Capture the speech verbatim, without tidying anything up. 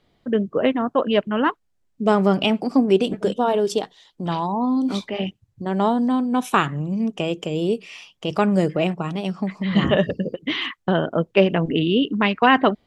đừng cưỡi nó, tội nghiệp nó lắm. Vâng vâng, em cũng không ý định cưỡi Ừ. voi đâu chị ạ. Nó Ok. nó nó nó nó phản cái cái cái con người của em quá nên em không không dám. Ờ, ok, đồng ý, may quá, thống